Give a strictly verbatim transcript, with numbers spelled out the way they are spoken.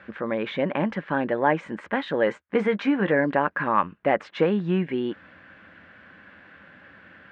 information and to find a licensed specialist, visit Juvederm dot com. That's J U V